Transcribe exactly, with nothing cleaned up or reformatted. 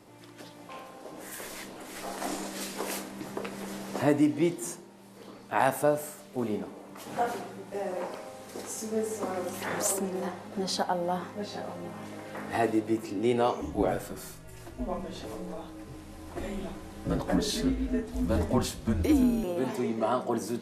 هذه بيت عفاف ولينا. بسم الله ما شاء الله ما شاء الله. هذه بيت لينا وعفاف. ما شاء الله. ما نقولش ما نقولش بنت بنت ويما نقول زوج